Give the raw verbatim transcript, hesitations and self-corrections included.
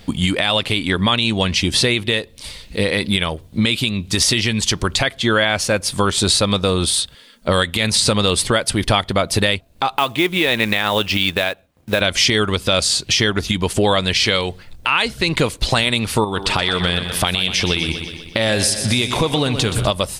you allocate your money once you've saved it, it, you know, making decisions to protect your assets versus some of those or against some of those threats we've talked about today. I'll give you an analogy that, that I've shared with us, shared with you before on this show. I think of planning for retirement financially as the equivalent of, of a